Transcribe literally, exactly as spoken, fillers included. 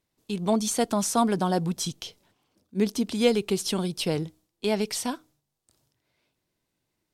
Ils bondissaient ensemble dans la boutique, multipliaient les questions rituelles. Et avec ça ?